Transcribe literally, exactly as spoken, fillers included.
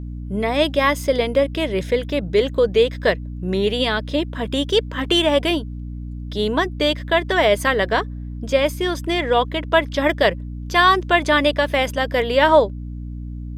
नए gas cylinder के refill के बिल को देखकर मेरी आँखें फटी की फटी रह गईं। कीमत देखकर तो ऐसा लगा जैसे उसने रॉकेट पर चढ़कर चाँद पर जाने का फैसला कर लिया हो।